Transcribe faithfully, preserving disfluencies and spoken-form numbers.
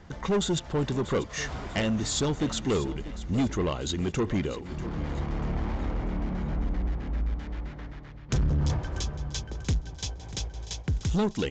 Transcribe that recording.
the closest point of approach and self-explode, neutralizing the torpedo. Floatlink